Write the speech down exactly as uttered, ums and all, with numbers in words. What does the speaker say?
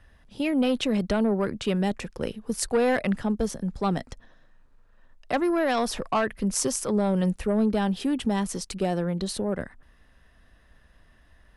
Here nature had done her work geometrically, with square and compass and plummet. Everywhere else her art consists alone in throwing down huge masses together in disorder.